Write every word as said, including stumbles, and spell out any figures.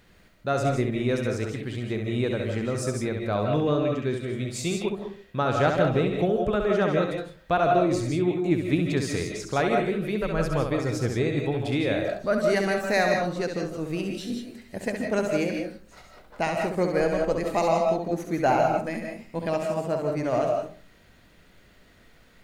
das endemias, das equipes de endemia, da vigilância ambiental no ano de dois mil e vinte e cinco, mas já também com o planejamento para dois mil e vinte e seis. Clair, bem-vinda mais uma vez à C B N, bom dia. Bom dia, Marcelo, bom dia a todos os ouvintes. É sempre um prazer estar no seu programa, poder falar um pouco dos cuidados, né, com relação às arboviroses.